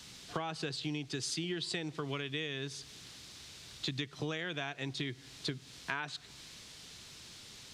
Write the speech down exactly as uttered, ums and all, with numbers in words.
process, you need to see your sin for what it is, to declare that, and to, to ask